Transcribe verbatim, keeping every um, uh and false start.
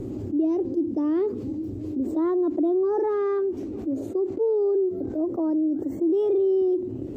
biar kita bisa nggak pedang orang, musuh pun atau kawan kita sendiri.